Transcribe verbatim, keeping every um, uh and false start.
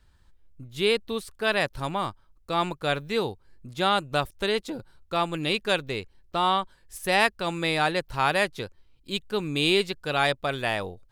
जे तुस घरै थमां कम्म करदे ओ जां दफतरै च कम्म नेईं करदे, तां सैह्-कम्मै आह्‌ले थाह्‌रै च इक मेज कराए पर लैओ।